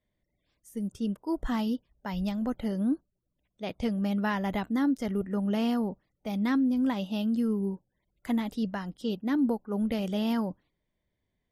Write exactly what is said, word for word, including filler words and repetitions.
ซึ่งทีมกู้ภัยไปยังบ่ถึงและถึงแม้นว่าระดับน้ำจะลดลงแล้วแต่น้ำยังไหลแห้งอยู่ขณะที่บางเขตน้ำบกลงได้แล้ว